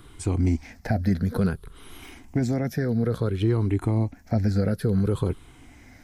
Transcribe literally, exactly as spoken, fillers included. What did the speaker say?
نظامی تبدیل می کند. وزارت امور خارجه آمریکا و وزارت امور خارجه